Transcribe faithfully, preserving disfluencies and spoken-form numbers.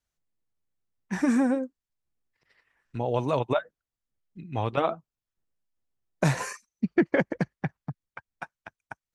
ما والله والله. ما هو ده.